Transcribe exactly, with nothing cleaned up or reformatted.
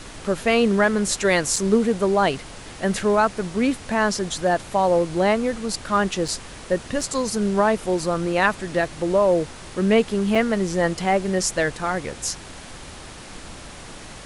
Profane remonstrance saluted the light, and throughout the brief passage that followed, Lanyard was conscious that pistols and rifles on the afterdeck below were making him and his antagonist their targets.